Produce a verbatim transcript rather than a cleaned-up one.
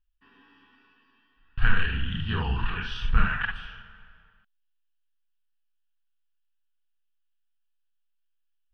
Pay your respect.